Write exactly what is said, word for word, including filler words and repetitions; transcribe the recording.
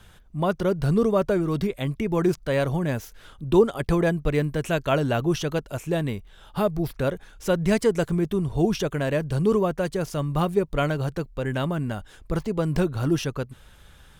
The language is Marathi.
मात्र धनुर्वाताविरोधी अँटीबॉडीज तयार होण्यास दोन आठवड्यांपर्यंतचा काळ लागू शकत असल्याने हा बूस्टर सध्याच्या जखमेतून होऊ शकणाऱ्या धनुर्वाताच्या संभाव्य प्राणघातक परिणामांना प्रतिबंध घालू शकत